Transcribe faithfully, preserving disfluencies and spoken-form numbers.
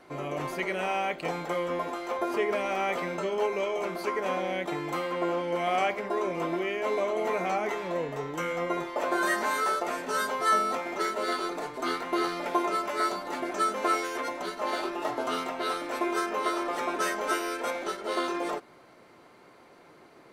Lord, I'm sick and I can go, sick and I can go, Lord, I'm sick and I can go. I can roll the wheel, Lord, I can roll the wheel.